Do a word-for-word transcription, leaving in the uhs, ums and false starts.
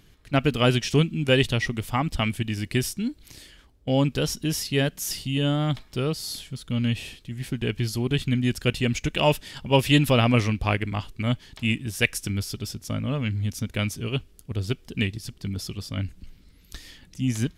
knappe dreißig Stunden werde ich da schon gefarmt haben für diese Kisten. Und das ist jetzt hier das, ich weiß gar nicht, die wievielte Episode, ich nehme die jetzt gerade hier am Stück auf, aber auf jeden Fall haben wir schon ein paar gemacht, ne? Die sechste müsste das jetzt sein, oder? Wenn ich mich jetzt nicht ganz irre. Oder siebte? Ne, die siebte müsste das sein. Die siebte